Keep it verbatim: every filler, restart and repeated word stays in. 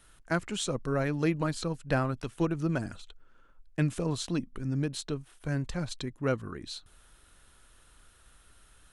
After supper I laid myself down at the foot of the mast, and fell asleep in the midst of fantastic reveries.